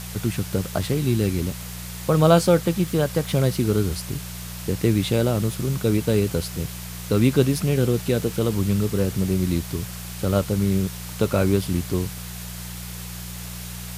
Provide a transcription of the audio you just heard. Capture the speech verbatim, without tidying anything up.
हटू शकतात अशाही लिहिल्या गेल्या. पण मला असं वाटतं की त्या त्या क्षणाची गरज असते, त्या त्या विषयाला अनुसरून कविता येत असते. कवी कधीच नाही ठरवत की आता चला भुजंग प्रयातमध्ये मी लिहितो, चला आता मी फक्त काव्यच लिहितो.